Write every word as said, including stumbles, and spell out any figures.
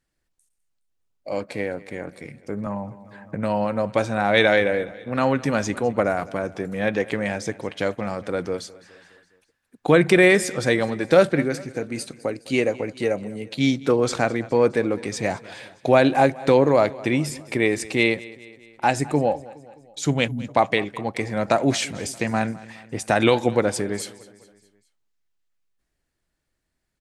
Ok, ok, ok. Entonces no, no, no pasa nada. A ver, a ver, a ver. Una última así como para, para terminar, ya que me dejaste corchado con las otras dos. ¿Cuál crees? O sea, digamos, de todas las películas que te has visto, cualquiera, cualquiera, muñequitos, Harry Potter, lo que sea, ¿cuál actor o actriz crees que hace como su mejor papel? Como que se nota, uff, este man está loco por hacer eso.